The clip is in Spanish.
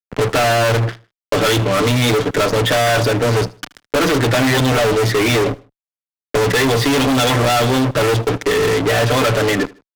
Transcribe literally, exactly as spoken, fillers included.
votar, o salir con amigos, o trasnocharse, entonces, por eso es que también yo no lo hago muy seguido. Como te digo, sí, alguna vez lo hago, tal vez porque ya es hora también de